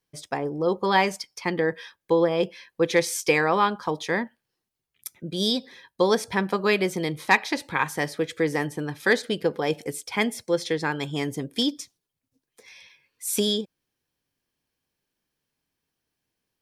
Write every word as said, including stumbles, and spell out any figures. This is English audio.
by localized tender bullae, which are sterile on culture. B, bullous pemphigoid is an infectious process which presents in the first week of life as tense blisters on the hands and feet. C,